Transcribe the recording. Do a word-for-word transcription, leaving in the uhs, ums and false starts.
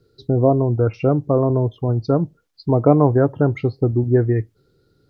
zmywaną deszczem, paloną słońcem, smaganą wiatrem przez te długie wieki.